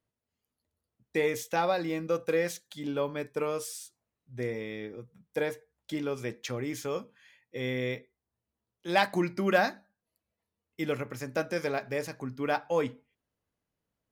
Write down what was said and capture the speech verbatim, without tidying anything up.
te está valiendo tres kilómetros de... tres kilos de chorizo, eh, la cultura y los representantes de, la, de esa cultura hoy.